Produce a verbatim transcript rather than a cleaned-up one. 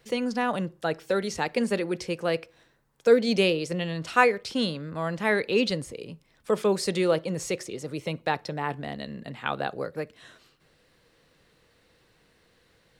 things now in like thirty seconds that it would take like thirty days and an entire team or entire agency for folks to do like in the sixties, if we think back to Mad Men and, and how that worked. Like,